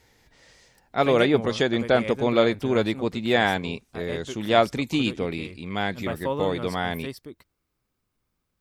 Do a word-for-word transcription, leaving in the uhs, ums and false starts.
Allora, io procedo intanto con la lettura dei quotidiani eh, sugli altri titoli, immagino che poi domani